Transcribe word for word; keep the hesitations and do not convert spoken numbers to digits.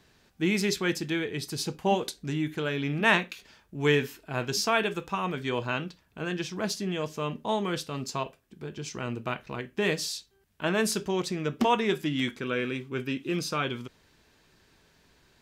The easiest way to do it is to support the ukulele neck with uh, the side of the palm of your hand, and then just resting your thumb almost on top, but just round the back like this, and then supporting the body of the ukulele with the inside of the